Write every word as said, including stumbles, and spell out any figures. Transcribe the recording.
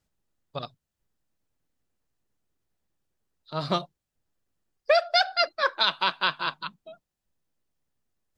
वाह। हाँ।